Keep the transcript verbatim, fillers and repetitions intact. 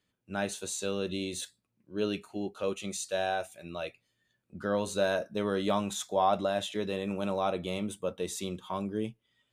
nice facilities, really cool coaching staff, and like girls that they were a young squad last year. They didn't win a lot of games, but they seemed hungry.